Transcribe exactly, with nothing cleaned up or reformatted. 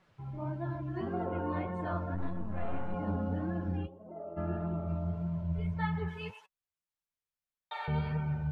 For the losing myself and I'm afraid of losing you. This battle keeps